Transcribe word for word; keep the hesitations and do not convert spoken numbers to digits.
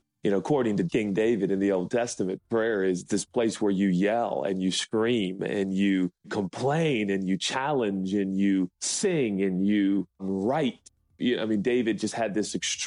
You know, according to King David in the Old Testament, prayer is this place where you yell and you scream and you complain and you challenge and you sing and you write. I mean, David just had this extreme